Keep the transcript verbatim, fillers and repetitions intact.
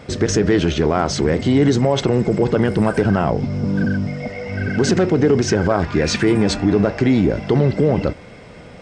As percevejas de laço é que eles mostram um comportamento maternal. Você vai poder observar que as fêmeas cuidam da cria, tomam conta,